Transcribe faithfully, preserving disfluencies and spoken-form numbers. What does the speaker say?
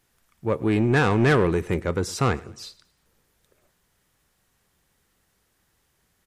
what we now narrowly think of as science.